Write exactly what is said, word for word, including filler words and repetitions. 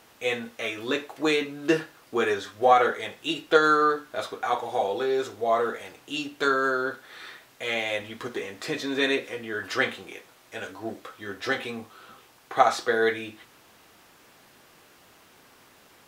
in a liquid, what is water and ether. That's what alcohol is, water and ether. And you put the intentions in it and you're drinking it in a group. You're drinking prosperity.